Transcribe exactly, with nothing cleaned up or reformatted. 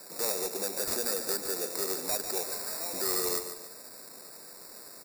Toda la documentación dentro del marco de